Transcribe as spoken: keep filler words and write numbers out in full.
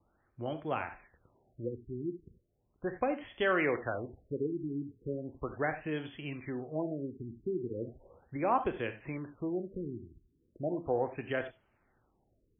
won't last. Despite stereotypes that indeed turns progressives into ornery conservatives, the opposite seems true in Canada. Many polls suggest